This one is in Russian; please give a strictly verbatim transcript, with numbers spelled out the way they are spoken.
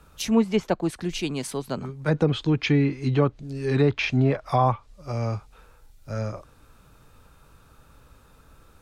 Почему здесь такое исключение создано? В этом случае идет речь не о... Э, э,